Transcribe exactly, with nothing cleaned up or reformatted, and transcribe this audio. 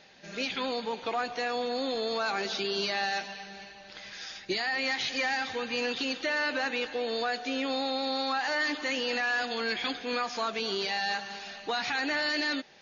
سَبِّحُوا بُكْرَةً وَعَشِيًّا يَا يَحْيَىٰ خُذِ الْكِتَابَ بِقُوَّةٍ وَآتَيْنَاهُ الْحُكْمَ صَبِيًّا وَحَنَانًا